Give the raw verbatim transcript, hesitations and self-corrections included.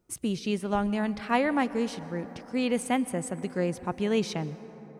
species along their entire migration route to create a census of the gray's population.